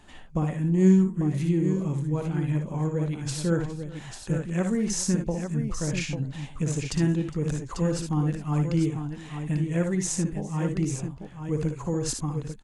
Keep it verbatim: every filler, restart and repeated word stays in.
by a new review of what I have already asserted, that every simple impression is attended with a corresponding idea, and every simple idea with a corresponding